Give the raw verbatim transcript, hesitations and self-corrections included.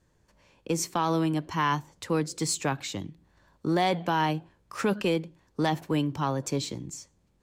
is following a path towards destruction, led by crooked left-wing politicians.